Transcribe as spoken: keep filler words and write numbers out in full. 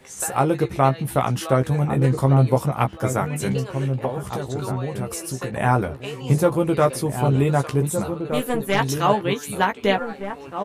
dass alle geplanten Veranstaltungen in den kommenden Wochen abgesagt sind. Auch der Rosenmontagszug in Erle. Hintergründe dazu von Lena Klitzner. Wir sind sehr traurig, sagt der